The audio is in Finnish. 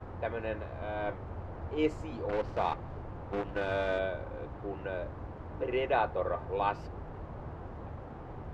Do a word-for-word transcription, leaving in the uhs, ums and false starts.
tämmönen ää, esiosa, kun, ää, kun Predator las,